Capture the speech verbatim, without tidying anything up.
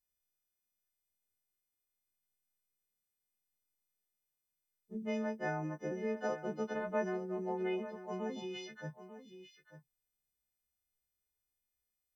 Bem legal, uma T V que eu tô trabalhando no momento com logística.